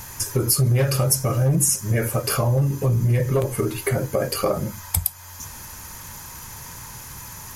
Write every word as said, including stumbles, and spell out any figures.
Es wird zu mehr Transparenz, mehr Vertrauen und mehr Glaubwürdigkeit beitragen.